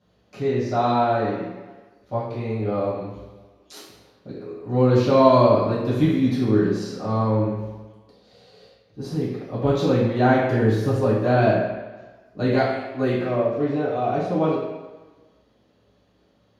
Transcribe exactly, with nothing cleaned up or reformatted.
K S I, fucking um, like Rhoda Shaw, like the FIFA YouTubers, um, just like a bunch of like reactors, stuff like that. Like I, like uh, for example, uh, I used to watch